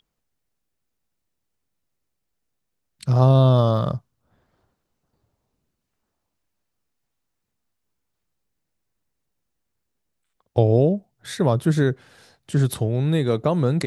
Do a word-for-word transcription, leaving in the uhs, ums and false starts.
啊，哦，是吗？就是就是从那个肛门给